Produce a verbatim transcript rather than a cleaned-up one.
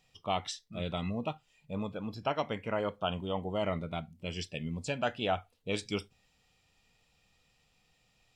kaksi tai jotain muuta. Mutta mut se takapenkki rajoittaa niin kuin jonkun verran tätä, tätä systeemiä. Mutta sen takia, ja sitten just